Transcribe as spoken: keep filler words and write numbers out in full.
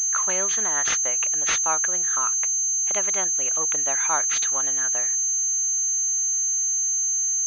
Quails and Aspic and the sparkling hawk had evidently opened their hearts to one another.